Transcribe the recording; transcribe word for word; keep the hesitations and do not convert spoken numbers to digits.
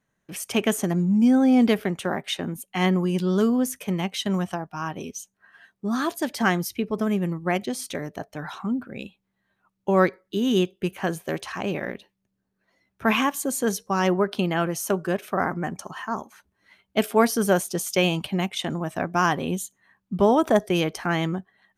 take us in a million different directions, and we lose connection with our bodies. Lots of times people don't even register that they're hungry or eat because they're tired. Perhaps this is why working out is so good for our mental health. It forces us to stay in connection with our bodies, both at the time